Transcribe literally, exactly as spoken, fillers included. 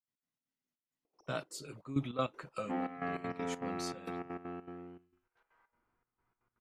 That's a good luck omen, the Englishman said.